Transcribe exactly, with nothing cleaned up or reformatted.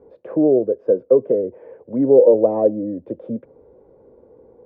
tool that says, okay, we will allow you to keep